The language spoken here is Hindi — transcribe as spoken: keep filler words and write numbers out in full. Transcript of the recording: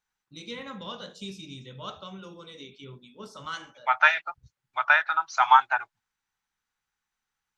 लेकिन है ना बहुत अच्छी सीरीज है, बहुत कम लोगों ने देखी होगी, वो समांतर। बताइए तो बताइए तो नाम समांतर।